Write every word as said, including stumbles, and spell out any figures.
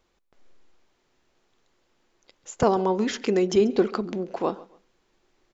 стала малышкиной день только буква